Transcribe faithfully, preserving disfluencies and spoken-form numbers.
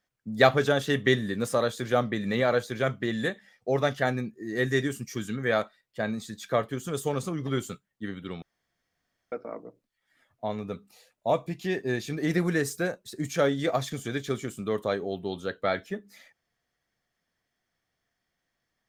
Yapacağın şey belli, nasıl araştıracağın belli, neyi araştıracağın belli. Oradan kendin, eee, elde ediyorsun çözümü veya kendin, işte, çıkartıyorsun ve sonrasında uyguluyorsun gibi bir durum. Evet abi. Anladım. Abi peki, eee, şimdi A W S'te işte üç ayı aşkın süredir çalışıyorsun. dört ay oldu olacak belki.